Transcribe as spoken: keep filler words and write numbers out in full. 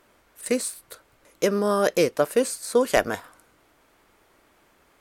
Først. Jeg må ete først, så kommer jeg.